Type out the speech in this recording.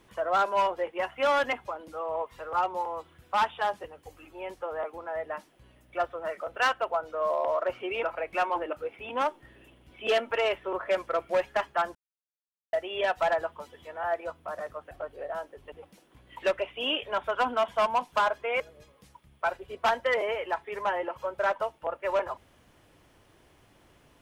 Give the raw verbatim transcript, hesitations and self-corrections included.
observamos desviaciones, cuando observamos fallas en el cumplimiento de alguna de las cláusulas del contrato, cuando recibimos los reclamos de los vecinos, siempre surgen propuestas tanto para los concesionarios, para el Consejo Deliberante, etcétera. Lo que sí, nosotros no somos parte participante de la firma de los contratos, porque bueno,